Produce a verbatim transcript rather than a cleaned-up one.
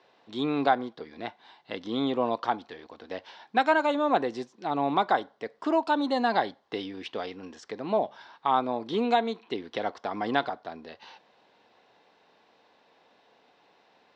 銀紙というね、銀色の紙ということで、なかなか今まで実あの魔界って黒髪で長いっていう人はいるんですけども、あの銀紙っていうキャラクターあんまいなかったんで、